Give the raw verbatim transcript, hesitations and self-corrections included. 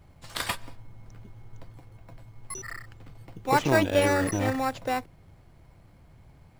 Watch right there, right and watch back.